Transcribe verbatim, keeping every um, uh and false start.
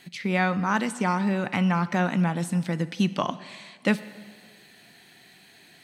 trio Modest Yahoo and Nako and Medicine for the People. The